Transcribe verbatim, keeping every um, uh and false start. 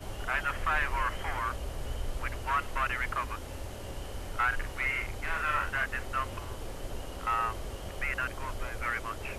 Either five or four, with one body recovered. And we gather that this number um, may not go by very much.